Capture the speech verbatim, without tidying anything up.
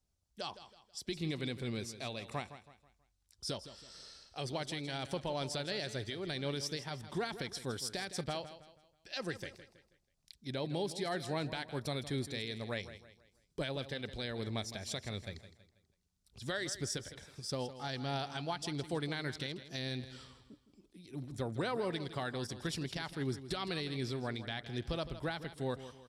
Oh, speaking of an infamous L A crime. So, I was watching uh, football on Sunday, as I do, and I noticed they have graphics for stats about everything. You know, most yards run backwards on a Tuesday in the rain by a left-handed player with a mustache, that kind of thing. It's very specific. So I'm uh, I'm watching the forty-niners game, and they're railroading the Cardinals, and Christian McCaffrey was dominating as a running back, and they put up a graphic for